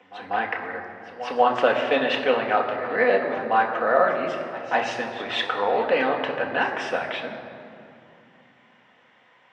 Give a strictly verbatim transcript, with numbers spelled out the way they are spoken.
to my career. So once I've finished filling out the grid with my priorities, I simply scroll down to the next section